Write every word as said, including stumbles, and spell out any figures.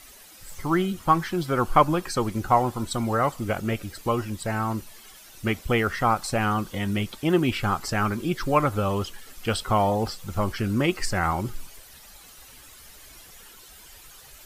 three functions that are public, so we can call them from somewhere else. We've got make explosion sound, make player shot sound, and make enemy shot sound, and each one of those just calls the function make sound.